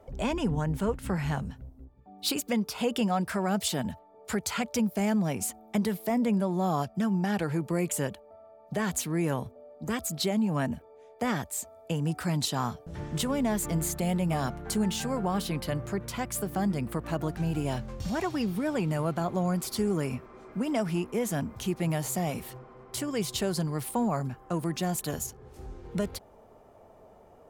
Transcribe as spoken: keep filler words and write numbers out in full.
anyone vote for him. She's been taking on corruption, protecting families, and defending the law no matter who breaks it. That's real. That's genuine. That's Amy Crenshaw. Join us in standing up to ensure Washington protects the funding for public media. What do we really know about Lawrence Tooley? We know he isn't keeping us safe. Tooley's chosen reform over justice. But